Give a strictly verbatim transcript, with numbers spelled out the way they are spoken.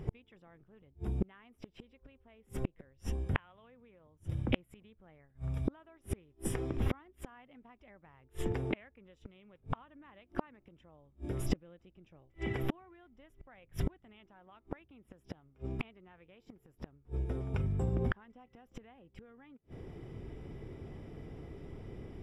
Features are included: nine strategically placed speakers, alloy wheels, a C D player, leather seats, front side impact airbags, air conditioning with automatic climate control, stability control, four-wheel disc brakes with an anti-lock braking system, and a navigation system. Contact us today to arrange